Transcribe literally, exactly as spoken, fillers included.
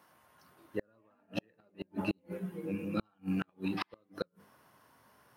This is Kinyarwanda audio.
yarabanje abibwi umwana witwaga